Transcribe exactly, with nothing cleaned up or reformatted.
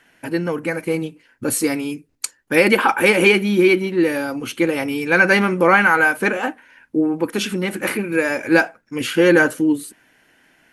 اتبهدلنا ورجعنا تاني. بس يعني فهي دي حق، هي هي دي هي دي المشكله يعني، اللي انا دايما براهن على فرقه وبكتشف ان هي في الاخر آه، لا مش هي اللي هتفوز.